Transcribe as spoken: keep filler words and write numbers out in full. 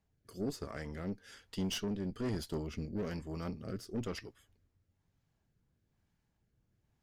große Eingang dient schon den prähistorischen Ureinwohnern als Unterschlupf.